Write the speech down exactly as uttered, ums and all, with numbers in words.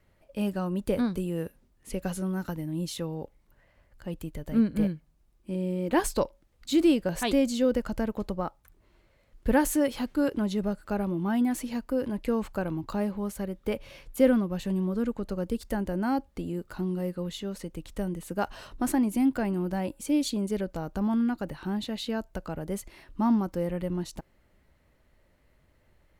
映画を見てっていう生活の中での印象を書いていただいて、うんうんえー、ラストジュディがステージ上で語る言葉、はい、プラスひゃくの呪縛からもマイナスひゃくの恐怖からも解放されてゼロの場所に戻ることができたんだなっていう考えが押し寄せてきたんですが、まさに前回のお題精神ゼロと頭の中で反射し合ったからです。まんまとやられました。